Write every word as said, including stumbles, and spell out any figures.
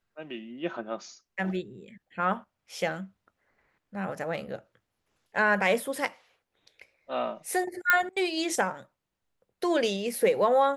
三比一好像是。三比一，好，行，那我再问一个啊，打一蔬菜，啊，身穿绿衣裳，肚里水汪汪，